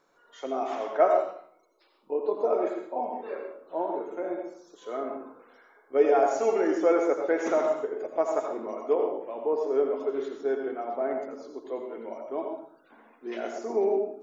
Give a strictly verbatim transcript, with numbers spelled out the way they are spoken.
שנה אחר כך, באותו תאריך, או, או, יפה, זה שלנו. ויעשו בני ישראל את הפסח, את הפסח במועדו, ב-ארבעה עשר יום בחודש הזה בין ארבעים תעשו אותו במועדו, ויעשו